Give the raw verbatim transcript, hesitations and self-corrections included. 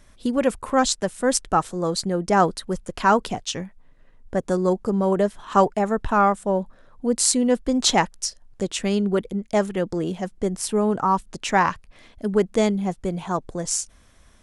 He would have crushed the first buffaloes, no doubt, with the cow-catcher. But the locomotive, however powerful, would soon have been checked. The train would inevitably have been thrown off the track and would then have been helpless.